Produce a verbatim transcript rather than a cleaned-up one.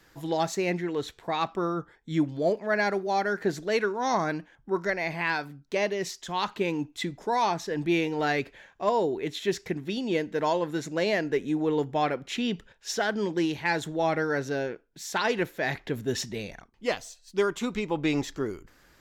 of Los Angeles proper, you won't run out of water, because later on, we're going to have Geddes talking to Cross and being like, oh, it's just convenient that all of this land that you will have bought up cheap suddenly has water as a side effect of this dam. Yes, there are two people being screwed.